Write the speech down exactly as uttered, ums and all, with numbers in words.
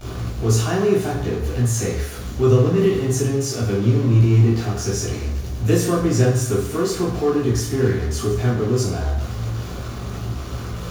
was highly effective and safe, with a limited incidence of immune-mediated toxicity. This represents the first reported experience with pembrolizumab.